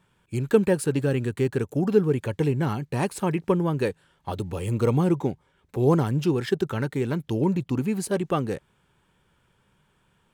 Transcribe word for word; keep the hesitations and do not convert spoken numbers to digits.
Income tax அதிகாரிங்க கேக்குற கூடுதல் வரி கட்டலைன்னா டேக்ஸ் ஆடிட் பண்ணுவாங்க, அது பயங்கரமா இருக்கும். போன அஞ்சு வருஷத்து கணக்க எல்லாம் தோண்டி துருவி விசாரிப்பாங்க.